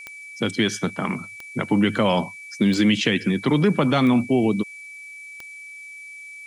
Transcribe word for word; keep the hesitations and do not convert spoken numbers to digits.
соответственно, там опубликовал замечательные труды по данному поводу.